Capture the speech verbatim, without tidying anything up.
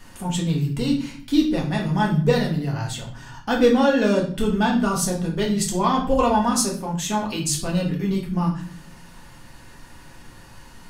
fonctionnalité qui permet vraiment une belle amélioration. Un bémol euh, tout de même dans cette belle histoire, pour le moment cette fonction est disponible uniquement